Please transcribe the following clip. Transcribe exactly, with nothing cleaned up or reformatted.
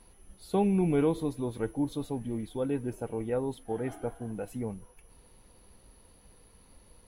Son numerosos los recursos audiovisuales desarrollados por esta fundación.